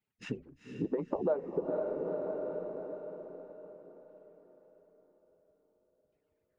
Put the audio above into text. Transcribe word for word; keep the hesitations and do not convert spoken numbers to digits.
E bem saudável também.